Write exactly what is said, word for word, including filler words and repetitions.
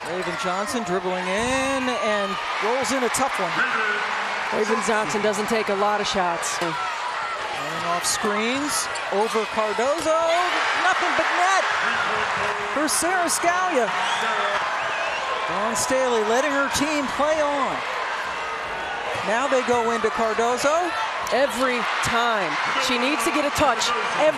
Raven Johnson dribbling in and rolls in a tough one. Raven Johnson doesn't take a lot of shots. And off screens, over Cardozo, nothing but net for Sara Scalia. Dawn Staley letting her team play on. Now they go into Cardozo. Every time. She needs to get a touch. Every